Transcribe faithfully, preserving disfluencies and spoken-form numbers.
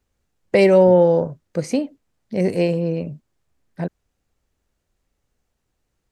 Pero, pues sí, eh, eh,